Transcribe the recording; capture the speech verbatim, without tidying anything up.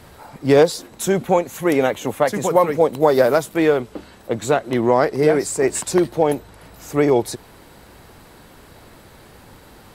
Yes, two point three in actual fact. It's one point... Wait, yeah, let's be um, exactly right. Here yes. it's, it's two point three or two.